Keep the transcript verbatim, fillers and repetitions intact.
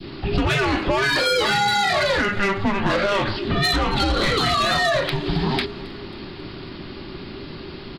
So we don't find it. In front of our house.